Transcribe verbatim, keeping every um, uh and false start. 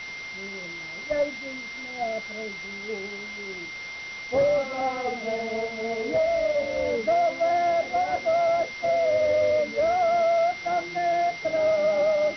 Я здесь не пройду. Повернее до